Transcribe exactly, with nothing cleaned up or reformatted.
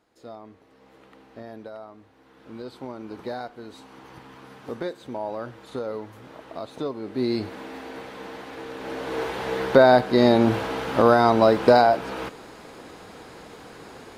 Um, and, um, and this one, the gap is a bit smaller, so I'll still be back in around like that.